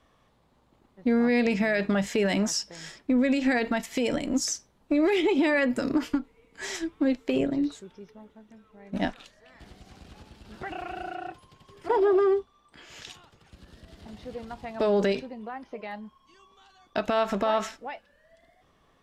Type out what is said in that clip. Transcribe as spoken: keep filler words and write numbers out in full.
You really hurt my feelings. You really hurt my feelings. You really hurt them. My feelings. Yeah. I'm shooting nothing. I'm shooting blanks again. Above, above. Wait, wait.